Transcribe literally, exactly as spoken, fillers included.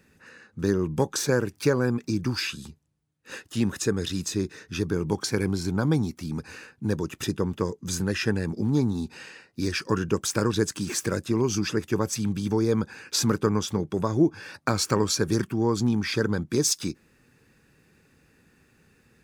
Byl boxer tělem i duší. Tím chceme říci, že byl boxerem znamenitým, neboť při tomto vznešeném umění, jež od dob starořeckých ztratilo zušlechťovacím vývojem smrtonosnou povahu a stalo se virtuózním šermem pěsti,